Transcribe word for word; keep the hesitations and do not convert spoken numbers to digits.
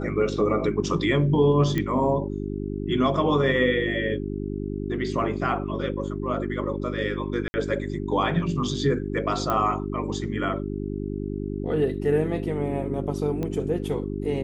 haciendo esto durante mucho tiempo, si no, y no acabo de, de visualizar, ¿no? De, por ejemplo, la típica pregunta de ¿dónde te ves de aquí cinco años? No sé si te pasa algo similar. Oye, créeme que me, me ha pasado mucho. De hecho, eh,